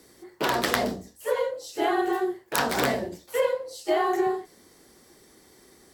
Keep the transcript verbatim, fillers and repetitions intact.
Advent, Zimtsterne, Advent, Zimtsterne.